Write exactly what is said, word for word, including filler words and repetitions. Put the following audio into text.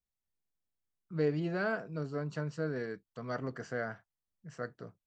Bebida nos dan chance de tomar lo que sea. Exacto.